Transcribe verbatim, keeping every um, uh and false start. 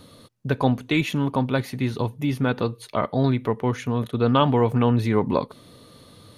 The computational complexities of these methods are only proportional to the number of non-zero blocks.